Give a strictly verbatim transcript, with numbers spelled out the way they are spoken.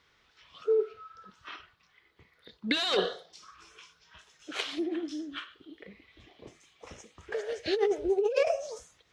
Blue.